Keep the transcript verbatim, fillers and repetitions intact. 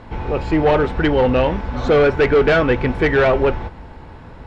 Well, seawater is pretty well known, so as they go down, they can figure out what